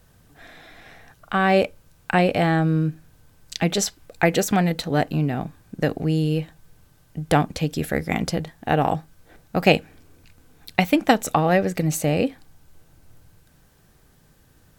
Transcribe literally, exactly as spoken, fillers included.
I I am I just I just wanted to let you know that we don't take you for granted at all. Okay. I think that's all I was going to say.